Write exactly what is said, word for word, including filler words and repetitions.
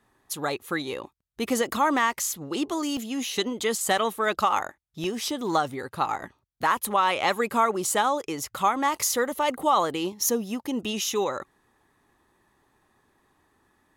it's right for you. Because at CarMax, we believe you shouldn't just settle for a car. You should love your car. That's why every car we sell is CarMax certified quality, so you can be sure.